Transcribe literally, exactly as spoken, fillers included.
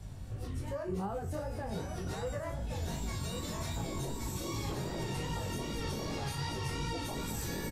बहुत अच्छा लगता है।